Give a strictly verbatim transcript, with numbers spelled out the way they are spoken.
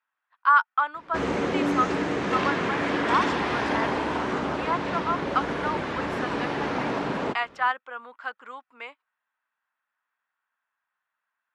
आ अनुपस्थितिसँ हमर मन निराश भऽ जायत, किएक तऽ हम अखनो ओहि संगठनमे एच आर प्रमुखक रूपमे